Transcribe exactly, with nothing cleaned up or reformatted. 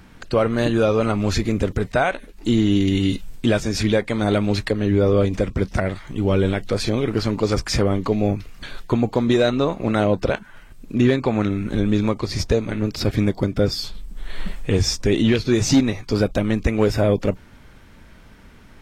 Actuar me ha ayudado en la música a interpretar y, y la sensibilidad que me da la música me ha ayudado a interpretar igual en la actuación. Creo que son cosas que se van como, como convidando una a otra. Viven como en, en el mismo ecosistema, ¿no? Entonces, a fin de cuentas, este, y yo estudié cine, entonces ya también tengo esa otra